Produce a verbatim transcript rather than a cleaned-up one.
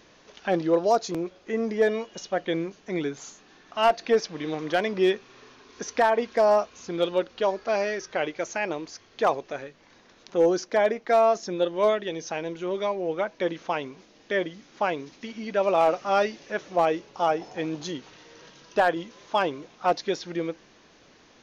And you are watching Indian spoken English. आज के इस वीडियो में हम जानेंगे स्कैडी का सिंगल वर्ड क्या होता है, स्कैडी का साइनम्स क्या होता है। तो स्कैडी का सिंगल वर्ड यानी साइनम्स जो होगा वो होगा terrifying. Terrifying, T E double R I F Y I N G, terrifying. आज के इस वीडियो में